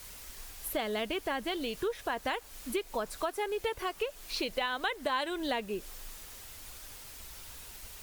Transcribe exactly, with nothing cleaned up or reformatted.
স্যালাডে তাজা লেটুস পাতার যে কচকচানিটা থাকে সেটা আমার দারুণ লাগে।